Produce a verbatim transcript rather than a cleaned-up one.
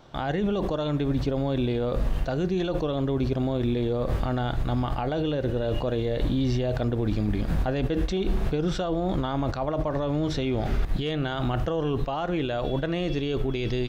அறிவில் குறை கண்டுபிடிக்கிறோமோ இல்லையோ, தகுதியில் குறை கண்டுபிடிக்கிறோமோ இல்லையோ, ஆனால் நம்ம அழகில் இருக்கிற குறைய ஈஸியாக கண்டுபிடிக்க முடியும். அதை பற்றி பெருசாகவும் நாம் கவலைப்படுறவும் செய்வோம். ஏன்னா மற்றவர்கள் பார்வையில் உடனே தெரியக்கூடியது